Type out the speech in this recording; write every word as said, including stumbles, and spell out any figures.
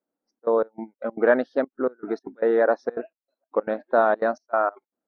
Esto es un, es un gran ejemplo de lo que se puede llegar a hacer con esta alianza